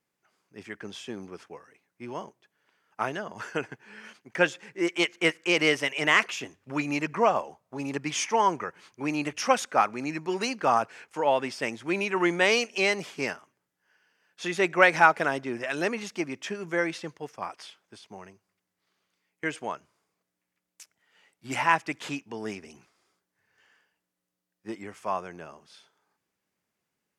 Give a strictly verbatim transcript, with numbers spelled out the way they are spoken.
if you're consumed with worry. You won't. I know. Because it, it, it is an inaction. We need to grow. We need to be stronger. We need to trust God. We need to believe God for all these things. We need to remain in Him. So you say, Greg, how can I do that? And let me just give you two very simple thoughts this morning. Here's one. You have to keep believing that your Father knows.